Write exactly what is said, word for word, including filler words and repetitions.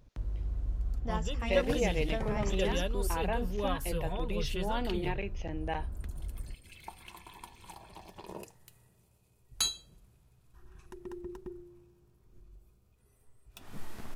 Herriaren ekonomia arrantza eta turismoan oinarritzen da.